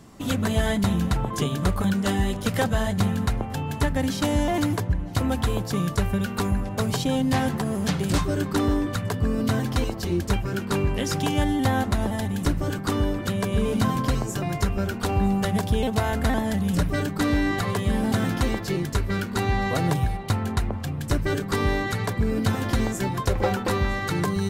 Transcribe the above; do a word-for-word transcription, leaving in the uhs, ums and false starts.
yi bayani taimakon da kika bani ta ƙarshe kuma ke ce ta farko oshe na gode ta farko kuna ke ce ta farko gaskiyar labari ta farko kuna ke zama ta farko daga ke ba kare ta farko kuna ke ce ta farko wani ta farko kuna ke zama ta farko